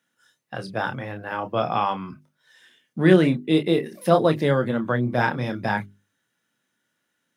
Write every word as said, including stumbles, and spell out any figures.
as Batman now, but um, really, it, it felt like they were going to bring Batman back